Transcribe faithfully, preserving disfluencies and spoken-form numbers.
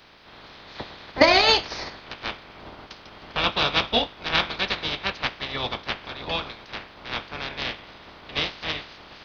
Next พอเราเปิดมาปุ๊บนะครับมันก็จะมีแค่แท็กวิดีโอกับแท็กออดิโอหนึ่งแท็กนะครับเท่านั้นเองทีนี้ไอ้